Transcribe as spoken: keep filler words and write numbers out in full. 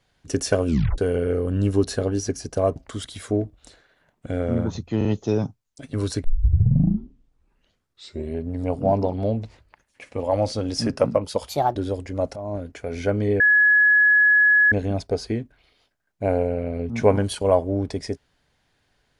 de service, euh, au niveau de service, et cetera. Tout ce qu'il faut. Euh, Niveau sécurité. Niveau sécurité, c'est numéro un dans le monde. Tu peux vraiment se- laisser ta Mhm. femme sortir à deux heures du matin. euh, Tu vas jamais, jamais rien se passer. Euh, tu vois, Mhm. même sur la route, et cetera.